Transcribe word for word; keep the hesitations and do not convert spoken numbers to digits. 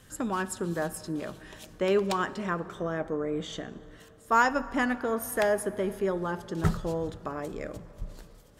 person wants to invest in you. They want to have a collaboration. Five of Pentacles says that they feel left in the cold by you.